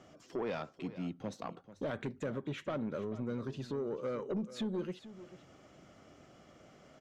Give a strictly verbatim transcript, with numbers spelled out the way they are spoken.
vorher geht die Post ab. Ja, klingt ja wirklich spannend. Also das sind dann richtig so äh, Umzüge, richtig